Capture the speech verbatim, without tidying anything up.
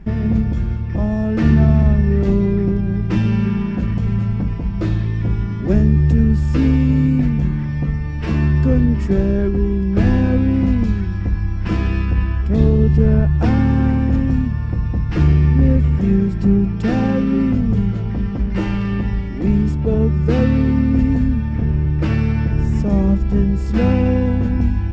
all in a row. Went to see Contrary Mary, told her I refused to tarry. We spoke very soft and slow.